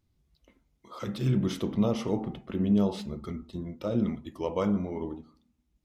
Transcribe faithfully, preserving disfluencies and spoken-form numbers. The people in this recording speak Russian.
Мы хотели бы, чтобы наш опыт применялся на континентальном и глобальном уровнях.